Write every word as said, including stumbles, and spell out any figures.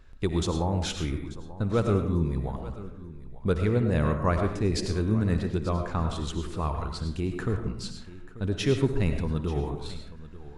It was a long street, and rather a gloomy one. But here and there a brighter taste had illuminated the dark houses with flowers and gay curtains, and a cheerful paint on the doors.